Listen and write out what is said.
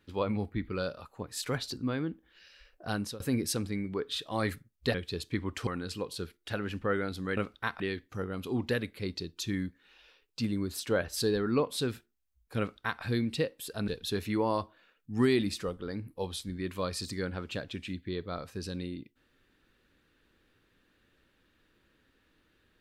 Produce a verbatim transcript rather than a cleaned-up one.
why more people are, are quite stressed at the moment. And so I think it's something which I've noticed people touring. There's lots of television programs and radio programs all dedicated to dealing with stress. So there are lots of kind of at-home tips and tips. So if you are really struggling, obviously the advice is to go and have a chat to your G P about if there's any